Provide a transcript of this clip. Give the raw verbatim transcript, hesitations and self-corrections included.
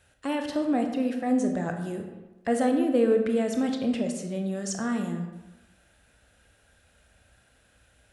I have told my three friends about you, as I knew they would be as much interested in you as I am.